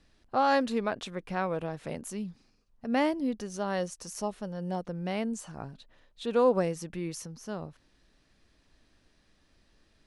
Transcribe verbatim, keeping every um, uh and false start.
I'm too much of a coward, I fancy. A man who desires to soften another man's heart should always abuse himself.